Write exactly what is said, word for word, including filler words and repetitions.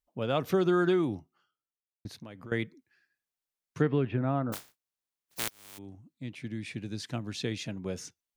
without further ado, it's my great privilege and honor to introduce you to this conversation with